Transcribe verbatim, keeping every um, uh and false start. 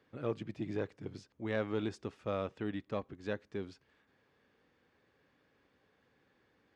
L G B T executives. We have a list of uh, thirty top executives.